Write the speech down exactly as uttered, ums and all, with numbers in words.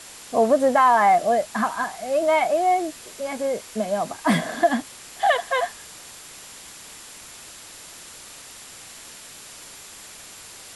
我不知道哎、我好啊，应该应该应该是没有吧？